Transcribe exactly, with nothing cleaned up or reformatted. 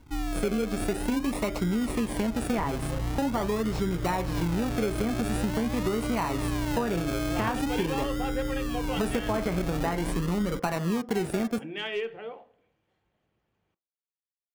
seria de sessenta e sete mil e seiscentos reais, com valores de unidade de mil trezentos e cinquenta e dois reais. Porém, caso queira, você pode arredondar esse número para mil trezentos...